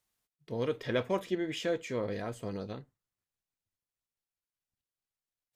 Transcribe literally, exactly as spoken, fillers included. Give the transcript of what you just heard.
Doğru, teleport gibi bir şey açıyor ya sonradan.